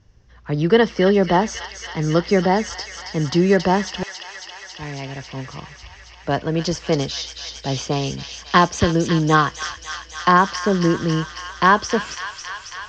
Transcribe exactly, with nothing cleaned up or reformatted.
Are you gonna feel your best and look your best and do your best? Sorry, I got a phone call. But let me just finish by saying, absolutely not. Absolutely, absolutely.